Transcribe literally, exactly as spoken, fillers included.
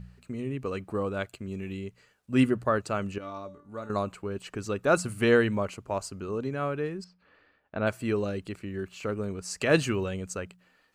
community, but like grow that community, leave your part-time job, run it on Twitch, because like that's very much a possibility nowadays. And I feel like if you're struggling with scheduling, it's like